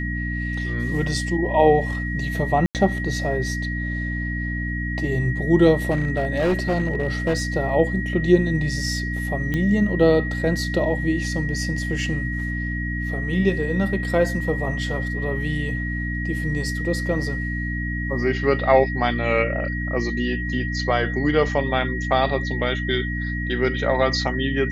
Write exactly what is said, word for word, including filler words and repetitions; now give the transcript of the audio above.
Mhm. Würdest du auch die Verwandtschaft, das heißt den Bruder von deinen Eltern oder Schwester auch inkludieren in dieses Familien oder trennst du da auch wie ich so ein bisschen zwischen Familie, der innere Kreis und Verwandtschaft oder wie definierst du das Ganze? Also ich würde auch meine, also die, die zwei Brüder von meinem Vater zum Beispiel, die würde ich auch als Familie